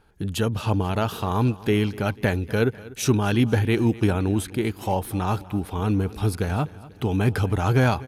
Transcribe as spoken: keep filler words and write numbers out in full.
جب ہمارا خام تیل کا ٹینکر شمالی بحر اوقیانوس کے ایک خوفناک طوفان میں پھنس گیا تو میں گھبرا گیا۔